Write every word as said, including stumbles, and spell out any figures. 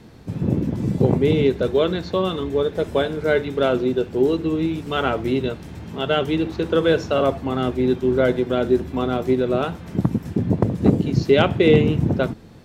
Cometa, agora não é só não, agora tá quase no Jardim Brasília todo e Maravilha. Maravilha, pra você atravessar lá pro Maravilha, do Jardim Brasília pro Maravilha lá, tem que ser a pé, hein? Tá